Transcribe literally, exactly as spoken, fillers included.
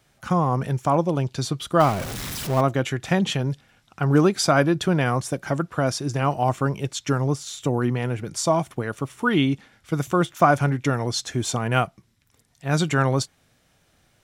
com and follow the link to subscribe. While I've got your attention, I'm really excited to announce that Covered Press is now offering its journalist story management software for free for the first five hundred journalists who sign up. As a journalist,